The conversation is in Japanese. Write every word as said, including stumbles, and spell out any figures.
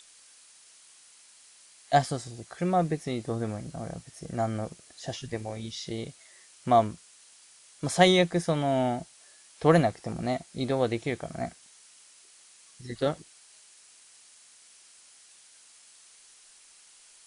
あ、そうそうそう。車は別にどうでもいいな。俺は別に何の車種でもいいし、まあ、まあ、最悪その、取れなくてもね、移動はできるからね。でと